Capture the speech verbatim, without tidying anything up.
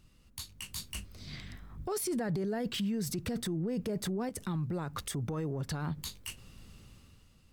O C that they like use the kettle wey get white and black to boil water.